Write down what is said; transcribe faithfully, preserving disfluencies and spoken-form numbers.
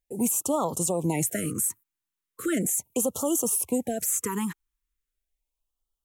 we still deserve nice things. Quince is a place to scoop up stunning